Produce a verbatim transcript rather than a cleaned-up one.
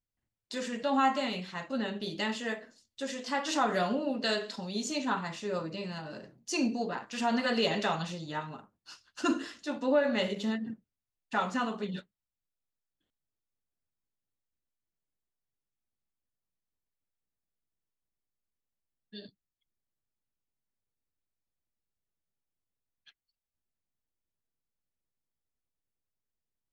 就是动画电影还不能比，但是就是它至少人物的统一性上还是有一定的进步吧，至少那个脸长得是一样的，就不会每一帧长相都不一样。嗯，